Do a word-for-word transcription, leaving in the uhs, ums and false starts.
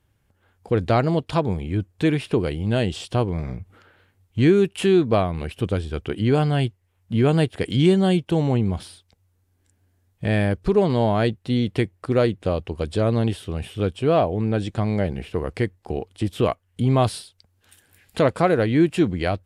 これ誰も多分言ってる人がいないし、多分 YouTuber の人たちだと言わない言わないっていうか言えないと思います。えー、プロの アイティー テックライターとかジャーナリストの人たちは同じ考えの人が結構実はいます。ただ彼ら YouTube やっ